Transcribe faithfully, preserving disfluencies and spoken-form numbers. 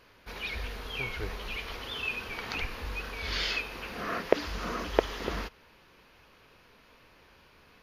洪水。